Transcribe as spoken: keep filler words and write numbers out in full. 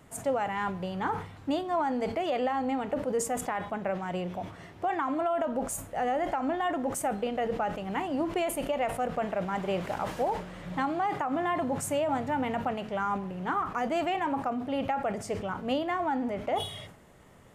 First வரேன் அப்படின்னா நீங்கள் வந்துட்டு எல்லாமே வந்துட்டு புதுசாக ஸ்டார்ட் பண்ணுற மாதிரி இருக்கும். இப்போ நம்மளோட புக்ஸ் அதாவது தமிழ்நாடு புக்ஸ் அப்படின்றது பார்த்திங்கன்னா யூபிஎஸ்சிக்கே ரெஃபர் பண்ணுற மாதிரி இருக்குது. அப்போது நம்ம தமிழ்நாடு புக்ஸையே வந்துட்டு நம்ம என்ன பண்ணிக்கலாம் அப்படின்னா அதுவே நம்ம கம்ப்ளீட்டாக படிச்சுக்கலாம். மெயினாக வந்துட்டு